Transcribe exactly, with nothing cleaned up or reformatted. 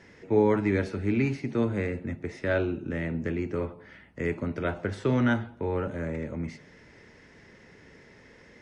por diversos ilícitos, en especial eh, delitos eh, contra las personas, por eh, homicidio.